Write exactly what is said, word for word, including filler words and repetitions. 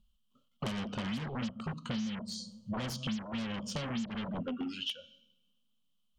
Ale ta jedna krótka noc blaskiem owała całą drogę mego życia.